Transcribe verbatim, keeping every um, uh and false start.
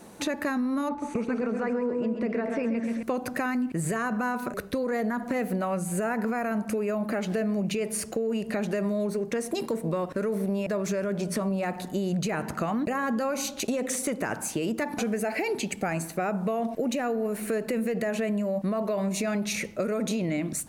Czeka moc różnego rodzaju integracyjnych spotkań, zabaw, które na pewno zagwarantują każdemu dziecku i każdemu z uczestników, bo równie dobrze rodzicom jak i dziadkom, radość i ekscytację. I tak, żeby zachęcić Państwa, bo udział w tym wydarzeniu mogą wziąć rodziny z